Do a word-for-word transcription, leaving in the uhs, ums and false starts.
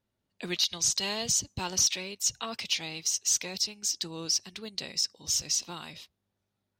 Original stairs, balustrades, architraves, skirtings, doors and windows also survive.